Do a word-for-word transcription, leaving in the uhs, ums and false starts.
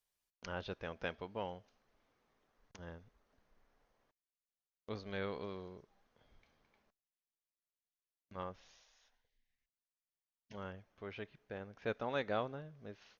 Ah, já tem um tempo bom. É. Os meus. O... Nossa. Ai, poxa, que pena. Que você é tão legal, né? Mas